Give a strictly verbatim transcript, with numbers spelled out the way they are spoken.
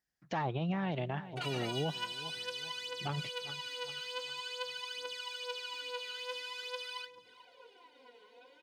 จ่ายง่ายๆเลยนะโอ้โหบางที